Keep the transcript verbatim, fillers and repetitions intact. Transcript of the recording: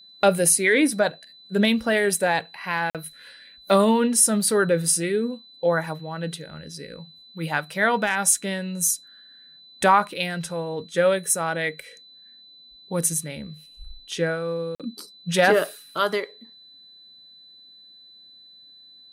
of the series, but the main players that have owned some sort of zoo or have wanted to own a zoo. We have Carol Baskins, Doc Antle, Joe Exotic. What's his name? Joe Jeff. Jo- other.